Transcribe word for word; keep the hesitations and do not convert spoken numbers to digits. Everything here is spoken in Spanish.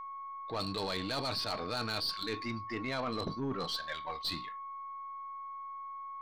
Cuando bailaba sardanas le tintineaban los duros en el bolsillo.